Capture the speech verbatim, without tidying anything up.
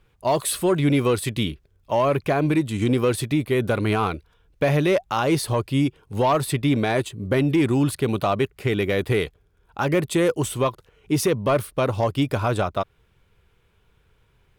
Oxford university اور Cambridge university کے درمیان پہلے ice hockey varsity match bandy rules کے مطابق کھیلے گئے تھے، اگرچہ اس وقت اسے برف پر ہاکی کہا جاتا۔